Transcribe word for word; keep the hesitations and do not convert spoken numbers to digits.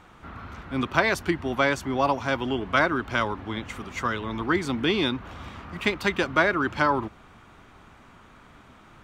In the past, people have asked me why I don't have a little battery-powered winch for the trailer, and the reason being, you can't take that battery-powered